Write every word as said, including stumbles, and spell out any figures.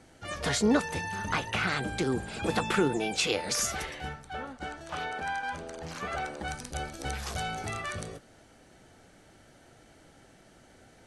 There's nothing I can't do with the pruning shears.